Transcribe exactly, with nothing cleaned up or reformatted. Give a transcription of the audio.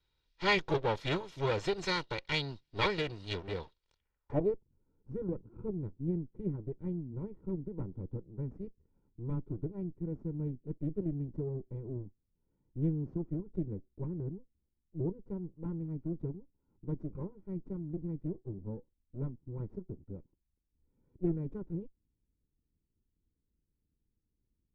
Hai cuộc bỏ phiếu vừa diễn ra tại Anh nói lên nhiều điều. Thứ nhất, dư luận không ngạc nhiên khi Hạ viện Anh nói không với bản thỏa thuận Brexit mà Thủ tướng Anh Theresa May đã ký với Liên minh châu Âu E U. Nhưng số phiếu chênh lệch quá lớn, bốn trăm ba mươi hai phiếu chống và chỉ có hai trăm lẻ hai phiếu ủng hộ, nằm ngoài sức tưởng tượng. Điều này cho thấy